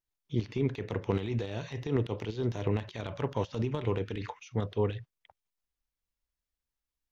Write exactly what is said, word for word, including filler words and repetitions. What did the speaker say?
Il team che propone l'idea è tenuto a presentare una chiara proposta di valore per il consumatore.